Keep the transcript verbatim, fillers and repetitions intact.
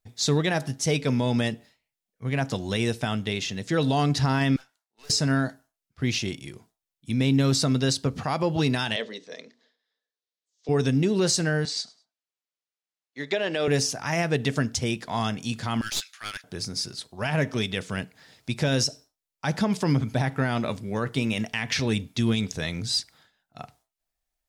So we're going to have to take a moment. We're going to have to lay the foundation. If you're a long-time listener, appreciate you. You may know some of this, but probably not everything. For the new listeners, you're going to notice I have a different take on e-commerce and product businesses, radically different, because I come from a background of working and actually doing things. Uh,